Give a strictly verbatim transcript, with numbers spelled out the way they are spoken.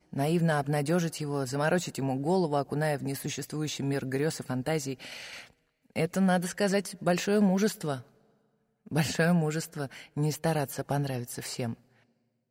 Наивно обнадежить его, заморочить ему голову, окуная в несуществующий мир грез и фантазий — это, надо сказать, большое мужество. Большое мужество не стараться понравиться всем.